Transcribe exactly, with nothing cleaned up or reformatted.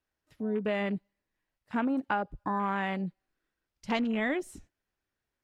Ruben coming up on ten years.